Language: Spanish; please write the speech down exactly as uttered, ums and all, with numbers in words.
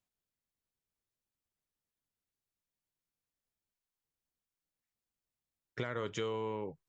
Claro, yo